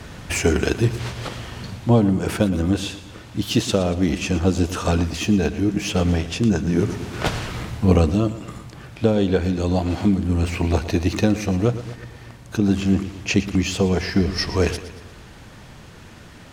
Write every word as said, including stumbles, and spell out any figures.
söyledi. Malum Efendimiz iki sahabi için, Hazreti Halid için de diyor, Üsame için de diyor, orada La ilahe illallah Muhammedun Resulullah dedikten sonra kılıcını çekmiş savaşıyor şu ayet.